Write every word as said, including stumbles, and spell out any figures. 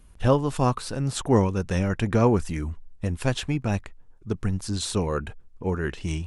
Tell the fox and the squirrel that they are to go with you, and fetch me back the prince's sword," ordered he.